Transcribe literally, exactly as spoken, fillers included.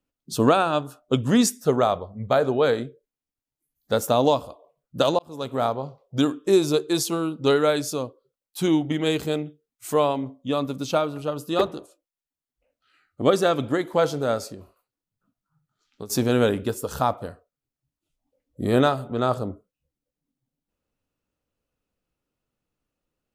So Rav agrees to Rabbah. And by the way, that's the halacha. The halacha is like Rabbah. There is a Isser D'Oraisa to be meichen from Yontif to Shabbos, from Shabbos to Yontif. Rabbi, I have a great question to ask you. Let's see if anybody gets the chap here. Yena Menachem.